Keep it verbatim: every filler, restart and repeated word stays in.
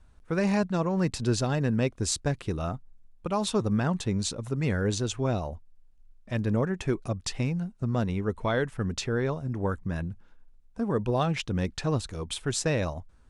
for they had not only to design and make the specula, but also the mountings of the mirrors as well. And in order to obtain the money required for material and workmen, they were obliged to make telescopes for sale,